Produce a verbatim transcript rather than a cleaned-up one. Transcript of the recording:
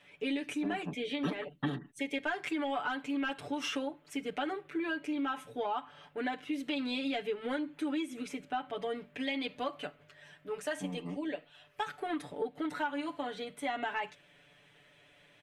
Et le climat était génial. C'était pas un climat, un climat trop chaud. C'était pas non plus un climat froid. On a pu se baigner. Il y avait moins de touristes vu que c'était pas pendant une pleine époque. Donc ça, c'était mmh. cool. Par contre, au contrario, quand j'ai été à Marrakech,